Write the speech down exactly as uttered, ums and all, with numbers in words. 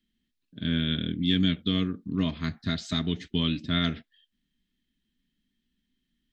یه مقدار راحت تر، سبک بالتر